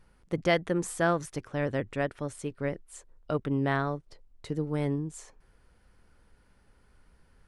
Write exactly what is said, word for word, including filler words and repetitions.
The dead themselves declare their dreadful secrets, open-mouthed to the winds.